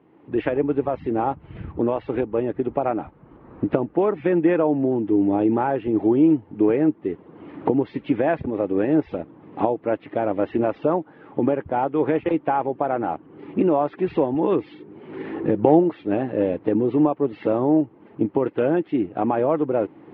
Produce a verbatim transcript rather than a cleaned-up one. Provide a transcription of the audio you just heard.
deixaremos de vacinar o nosso rebanho aqui do Paraná. Então, por vender ao mundo uma imagem ruim, doente, como se tivéssemos a doença, ao praticar a vacinação, o mercado rejeitava o Paraná. E nós que somos é, bons, né, é, temos uma produção importante, a maior do Brasil.